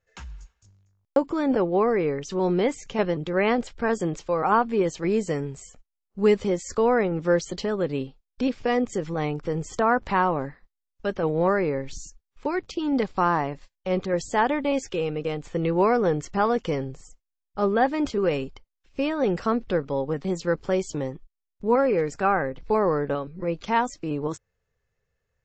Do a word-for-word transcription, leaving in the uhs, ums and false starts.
Oakland: The Warriors will miss Kevin Durant's presence for obvious reasons. With his scoring versatility, defensive length and star power. But the Warriors, fourteen to five, enter Saturday's game against the New Orleans Pelicans, eleven to eight, feeling comfortable with his replacement. Warriors guard forward Omri Caspi will